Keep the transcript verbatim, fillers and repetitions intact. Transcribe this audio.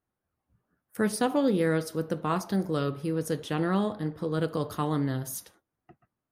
For several years with the "Boston Globe" he was a general and political columnist.